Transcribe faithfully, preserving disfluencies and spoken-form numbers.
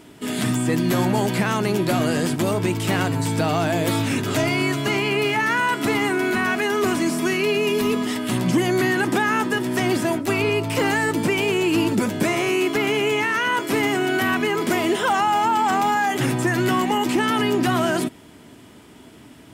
Said no more counting dollars, we'll be counting stars. Lately I've been, I've been losing sleep, dreaming about the things that we could be. But baby, I've been, I've been praying hard. Said no more counting dollars.